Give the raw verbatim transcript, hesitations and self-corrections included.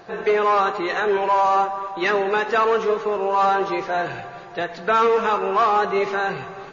مدبرات أمرا يوم ترجف الراجفة تتبعها الرادفة